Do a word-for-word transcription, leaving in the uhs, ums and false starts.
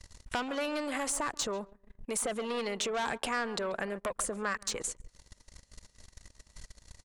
Fumbling in her satchel, Miss Evelina drew out a candle and a box of matches.